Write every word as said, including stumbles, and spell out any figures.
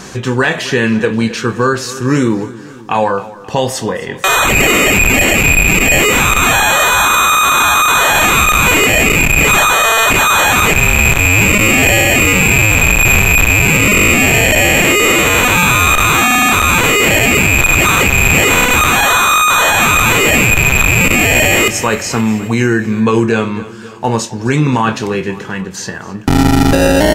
the direction that we traverse through our pulse wave. It's like some weird modem, almost ring modulated kind of sound.